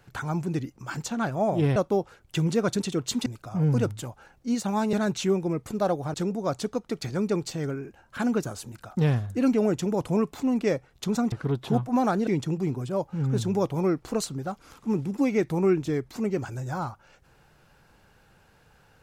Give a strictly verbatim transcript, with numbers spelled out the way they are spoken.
당한 분들이 많잖아요. 예. 또 경제가 전체적으로 침체니까 음. 어렵죠. 이 상황에 대한 지원금을 푼다라고 한 정부가 적극적 재정 정책을 하는 거지 않습니까? 예. 이런 경우에 정부가 돈을 푸는 게 정상적. 그렇죠. 그것뿐만 아니라 정부인 거죠. 음. 그래서 정부가 돈을 풀었습니다. 그러면 누구에게 돈을 이제 푸는 게 맞느냐?